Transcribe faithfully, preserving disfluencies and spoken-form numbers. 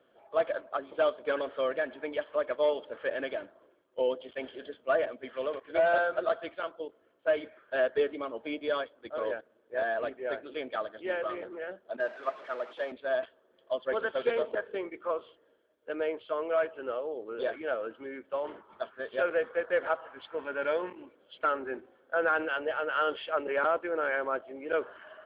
like as yourself going on tour again, do you think you have to like evolve to fit in again, or do you think you just play it and people love it? Because um, like the example, say uh, Beardy Man or B D I, they call oh, yeah. Yeah, uh, like the, Liam Gallagher's yeah, Liam, yeah. And then they've kind of like change their alteration. Well, they've changed that thing because the main songwriter now, yeah. you know, has moved on. That's it, yeah. So they've, they've had to discover their own standing, and and and and, and, and they are doing, I imagine, you know.